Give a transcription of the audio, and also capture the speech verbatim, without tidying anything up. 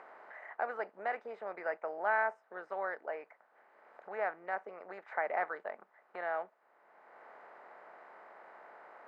I was like, medication would be like the last resort. Like, we have nothing, we've tried everything, you know?